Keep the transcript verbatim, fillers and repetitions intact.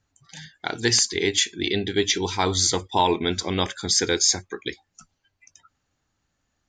At this stage, the individual Houses of Parliament are not considered separately.